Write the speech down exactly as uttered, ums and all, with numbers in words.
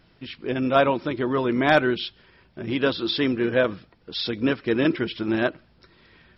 and I don't think it really matters. He doesn't seem to have a significant interest in that.